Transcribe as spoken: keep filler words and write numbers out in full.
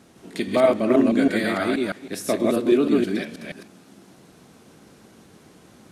Che barba lunga che hai, è stato davvero divertente.